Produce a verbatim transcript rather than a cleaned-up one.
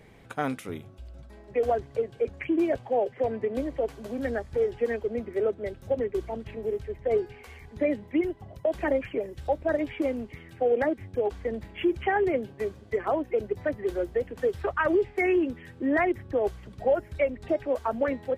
country. There was a, a clear call from the Minister of Women Affairs, Gender and Community Development, Komrade Pam Chinguri, to say there's been operations, operation for livestock, and she challenged the, the House, and the President was there to say, so are we saying livestock, goats and cattle are more important